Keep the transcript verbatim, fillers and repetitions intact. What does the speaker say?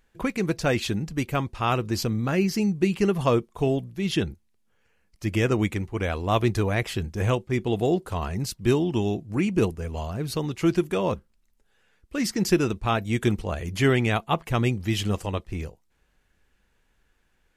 quick invitation to become part of this amazing beacon of hope called Vision. Together we can put our love into action to help people of all kinds build or rebuild their lives on the truth of God. Please consider the part you can play during our upcoming Vision-a-thon appeal.